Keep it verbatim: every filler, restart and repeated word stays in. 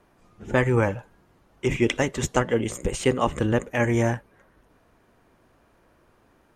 Very well. If you'd like to start your inspection of the lab area...